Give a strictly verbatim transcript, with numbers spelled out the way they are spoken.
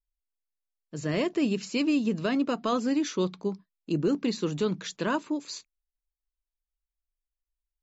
За это Евсевий едва не попал за решетку и был присужден к штрафу в